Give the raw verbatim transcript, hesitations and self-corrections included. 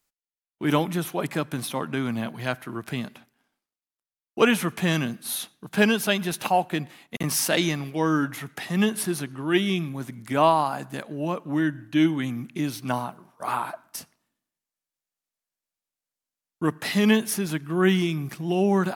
We don't just wake up and start doing that. We have to repent. What is repentance? Repentance ain't just talking and saying words. Repentance is agreeing with God that what we're doing is not right. Repentance is agreeing, Lord,